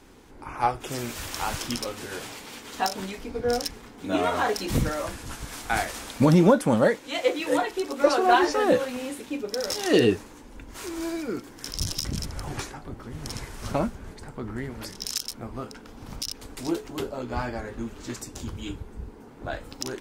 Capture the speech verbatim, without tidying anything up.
How can I keep a girl? How can you keep a girl? No. You know how to keep a girl. Alright. When he wants one, right? Yeah, if you want to keep a girl, God knows what he needs to keep a girl. Yeah. Oh, stop agreeing with it. Huh? Stop agreeing with it. No, look. What what a guy gotta do just to keep you? Like, what